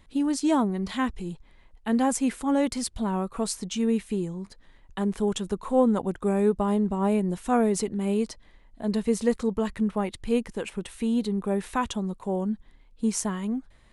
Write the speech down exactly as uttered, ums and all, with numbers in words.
He was young and happy, and as he followed his plough across the dewy field, and thought of the corn that would grow by and by in the furrows it made, and of his little black and white pig that would feed and grow fat on the corn, he sang,